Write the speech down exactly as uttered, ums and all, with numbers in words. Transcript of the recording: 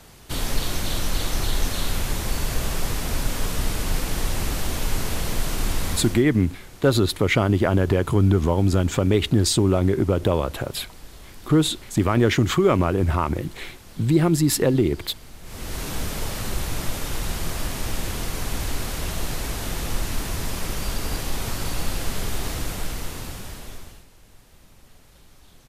zu geben. Das ist wahrscheinlich einer der Gründe, warum sein Vermächtnis so lange überdauert hat. Chris, Sie waren ja schon früher mal in Hameln. Wie haben Sie es erlebt?